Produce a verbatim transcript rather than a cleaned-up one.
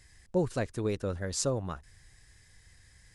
Both like to wait on her so much.